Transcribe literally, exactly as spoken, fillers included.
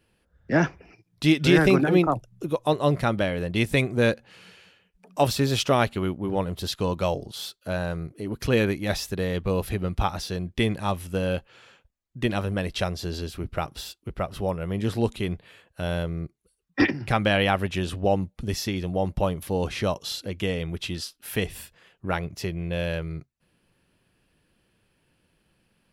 Yeah. Do you, do you yeah, think, I mean, on, on Canberra then, do you think that, obviously as a striker, we, we want him to score goals. Um, it was clear that yesterday both him and Patterson didn't have the didn't have as many chances as we perhaps we perhaps wanted. I mean, just looking, um, Canberra averages one this season one point four shots a game, which is fifth ranked in um,